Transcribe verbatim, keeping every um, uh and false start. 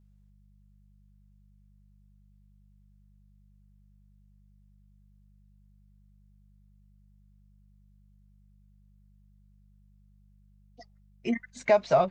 Ja, das gab's auch.